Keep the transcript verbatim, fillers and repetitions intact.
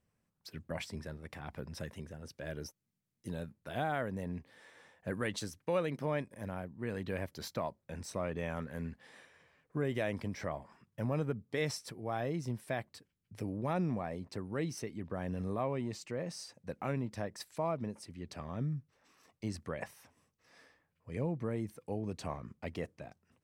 sort of brush things under the carpet and say things aren't as bad as, you know, they are. And then it reaches boiling point and I really do have to stop and slow down and regain control. And one of the best ways, in fact, the one way to reset your brain and lower your stress that only takes five minutes of your time is breath. We all breathe all the time. I get that.